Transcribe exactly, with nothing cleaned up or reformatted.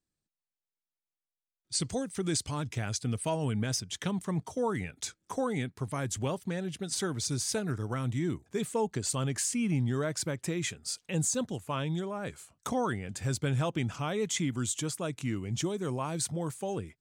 Support for this podcast and the following message come from Corient. Corient provides wealth management services centered around you. They focus on exceeding your expectations and simplifying your life. Corient has been helping high achievers just like you enjoy their lives more fully.